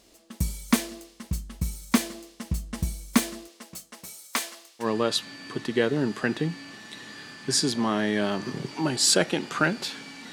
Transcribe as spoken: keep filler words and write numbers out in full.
More or less put together and printing. This is my um, my second print